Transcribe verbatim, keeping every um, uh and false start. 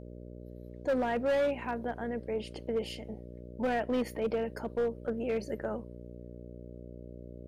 The library have the unabridged edition, or at least they did a couple of years ago.